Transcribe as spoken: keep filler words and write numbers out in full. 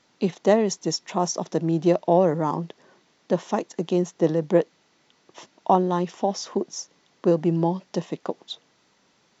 if there is distrust of the media all around, the fight against deliberate online falsehoods will be more difficult